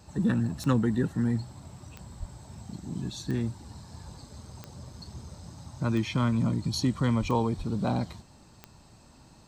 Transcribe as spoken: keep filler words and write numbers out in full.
Again, it's no big deal for me. You can just see how they shine. You know, you can see pretty much all the way to the back.